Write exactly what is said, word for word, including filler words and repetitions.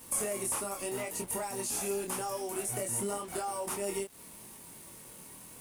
Tell you something that you probably should know. This that Slumdog Million.